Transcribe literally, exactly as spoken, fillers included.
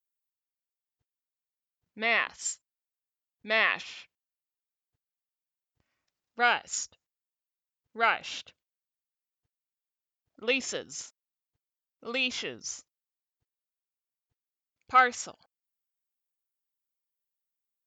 mass, mash, rust, rushed, leases, leashes, parcel,